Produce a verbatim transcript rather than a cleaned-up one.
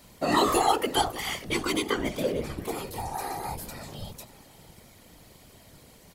もくもくと横で食べている。